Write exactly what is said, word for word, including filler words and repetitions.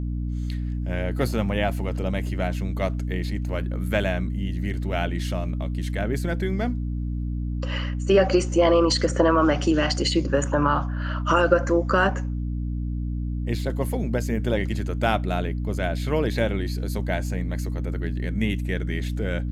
Köszönöm, hogy elfogadtad a meghívásunkat, és itt vagy velem így virtuálisan a kis kávészünetünkben. Szia Krisztián, én is köszönöm a meghívást, és üdvözlöm a hallgatókat. És akkor fogunk beszélni tényleg egy kicsit a táplálékozásról, és erről is szokás szerint megszokhattatok, hogy négy kérdést